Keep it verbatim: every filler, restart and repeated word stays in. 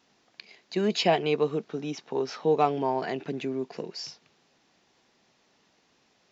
Joo Chiat Neighbourhood Police Post Hougang Mall and Penjuru Close